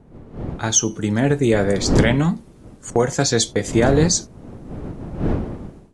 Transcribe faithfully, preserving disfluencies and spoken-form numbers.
A su primer día de estreno, Fuerzas Especiales